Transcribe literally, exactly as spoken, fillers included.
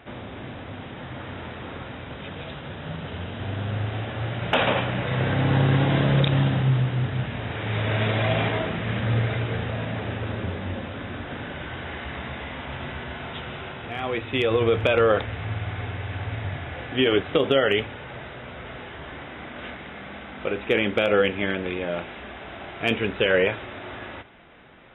Now we see a little bit better view. It's still dirty, but it's getting better in here in the uh, entrance area.